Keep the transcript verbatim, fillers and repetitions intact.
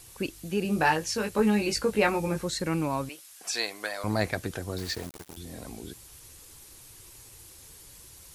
qui di rimbalzo e poi noi li scopriamo come fossero nuovi. Sì, beh, ormai capita quasi sempre così nella musica.